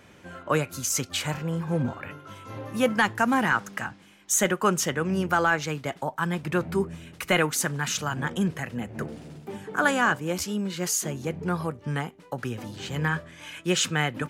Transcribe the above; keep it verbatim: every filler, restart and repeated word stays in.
o jakýsi černý humor. Jedna kamarádka se dokonce domnívala, že jde o anekdotu, kterou jsem našla na internetu. Ale já věřím, že se jednoho dne objeví žena, jež mé